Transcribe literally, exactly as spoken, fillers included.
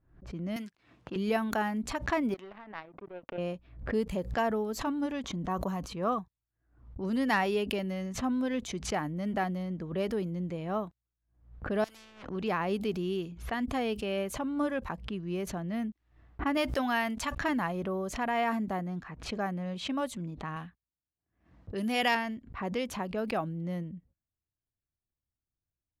아버지는 일 년간 착한 일을 한 아이들에게 그 대가로 선물을 준다고 하지요. 우는 아이에게는 선물을 주지 않는다는 노래도 있는데요. 그러니 우리 아이들이 산타에게 선물을 받기 위해서는 한 해 동안 착한 아이로 살아야 한다는 가치관을 심어줍니다. 은혜란 받을 자격이 없는